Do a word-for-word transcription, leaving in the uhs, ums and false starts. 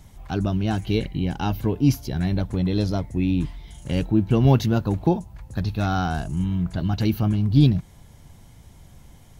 album yake ya Afro East, anaenda kuendeleza kui eh, kuipromote mpaka huko katika mm, mataifa mengine.